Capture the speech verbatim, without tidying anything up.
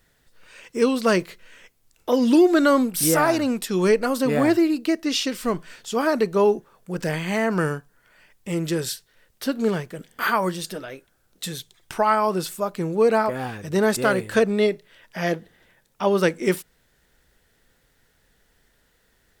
It was like aluminum yeah. siding to it. And I was like, yeah. where did he get this shit from? So I had to go with a hammer and just took me like an hour just to like just pry all this fucking wood out. God, and then I started yeah. cutting it. I had, I was like, if